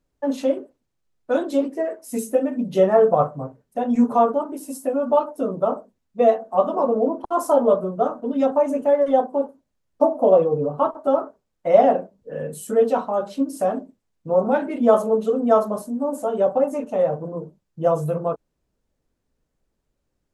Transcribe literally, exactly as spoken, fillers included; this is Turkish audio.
Yani şey, öncelikle sisteme bir genel bakmak. Yani yukarıdan bir sisteme baktığında ve adım adım onu tasarladığında bunu yapay zeka ile yapmak çok kolay oluyor. Hatta eğer e, sürece hakimsen normal bir yazılımcının yazmasındansa yapay zekaya bunu yazdırmak